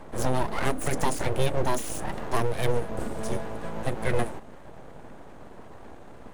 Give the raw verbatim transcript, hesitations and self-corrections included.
so hat sich das ergeben, dass dann eben die, die